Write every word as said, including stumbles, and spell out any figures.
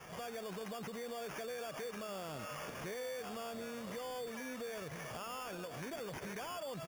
Los dos van subiendo a la escalera. Chessman, Chessman y Joe líder. Ah, lo, mira, los tiraron.